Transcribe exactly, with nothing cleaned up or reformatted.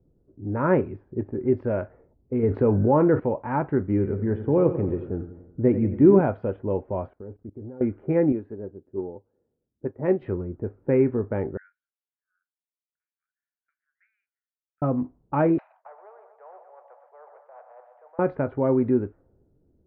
nice. It's a, it's a it's a wonderful attribute of your soil conditions that you do have such low phosphorus, because now you can use it as a tool potentially to favor bent grass. Um, I I really don't want to flirt with that edge too much. That's why we do the